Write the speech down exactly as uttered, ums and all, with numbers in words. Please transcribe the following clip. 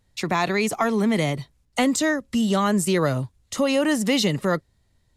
Batteries are limited. Enter Beyond Zero, Toyota's vision for a